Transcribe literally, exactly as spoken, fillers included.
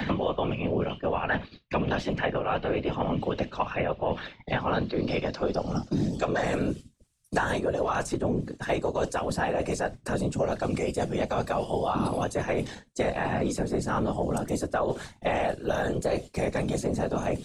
咁我當明顯回落嘅話咧，咁頭先睇到啦，對呢啲航運股的確係有個誒、呃、可能短期嘅推動啦。咁誒。嗯但係如果你話始終喺嗰個走勢咧，其實頭先錯啦咁幾隻，譬如一九一九號啊，或者係即係誒二十四三都好啦，其實就誒、呃、兩隻其實近期升勢都係